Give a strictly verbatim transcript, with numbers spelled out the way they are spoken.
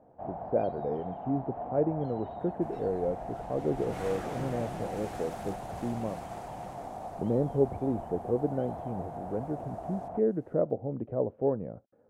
Saturday and accused of hiding in a restricted area of Chicago's O'Hare International Airport for three months. The man told police that COVID nineteen had rendered him too scared to travel home to California,